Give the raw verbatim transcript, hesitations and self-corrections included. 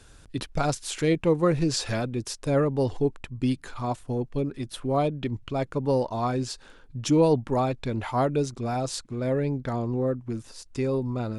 It passed straight over his head, its terrible hooked beak half open, its wide, implacable eyes, jewel-bright and hard as glass, glaring downward with still menace.